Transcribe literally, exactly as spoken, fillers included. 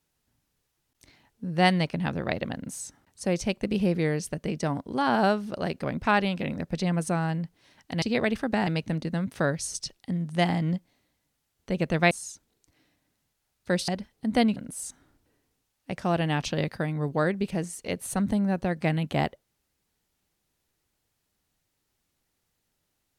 Then they can have their vitamins. So I take the behaviors that they don't love, like going potty and getting their pajamas on, and to get ready for bed, I make them do them first, and then they get their vitamins. First bed, and then you can. I call it a naturally occurring reward because it's something that they're going to get.